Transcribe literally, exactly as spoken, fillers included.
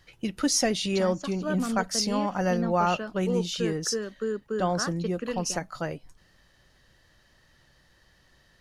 Il peut s'agir d'une infraction à la loi religieuse dans un lieu consacré.